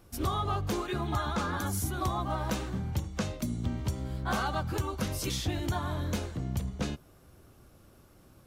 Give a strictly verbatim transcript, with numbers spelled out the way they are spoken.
Снова курю, мама, снова, а вокруг тишина.